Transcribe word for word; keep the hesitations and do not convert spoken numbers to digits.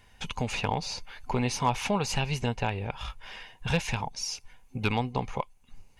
toute confiance, connaissant à fond le service d'intérieur. Référence. Demande d'emploi.